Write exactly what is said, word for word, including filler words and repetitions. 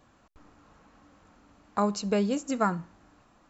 а у тебя есть диван